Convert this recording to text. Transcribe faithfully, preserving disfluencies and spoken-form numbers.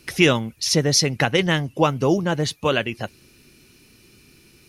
acción se desencadenan cuando una despolarización